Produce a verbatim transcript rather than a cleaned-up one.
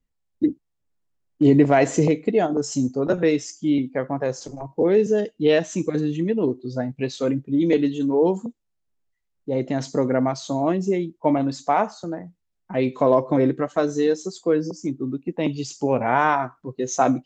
E e ele vai se recriando, assim, toda vez que, que acontece alguma coisa, e é assim, coisa de minutos. A impressora imprime ele de novo, e aí tem as programações, e aí, como é no espaço, né? Aí colocam ele para fazer essas coisas, assim, tudo que tem de explorar, porque sabe